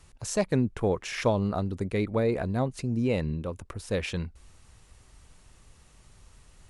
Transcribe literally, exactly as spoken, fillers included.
A second torch shone under the gateway, announcing the end of the procession.